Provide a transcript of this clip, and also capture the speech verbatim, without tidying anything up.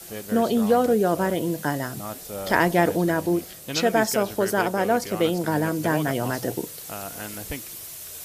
نوعی یار و یاور این قلم که اگر او نبود چه بسا خزعبلات که به این قلم در نیامده بود.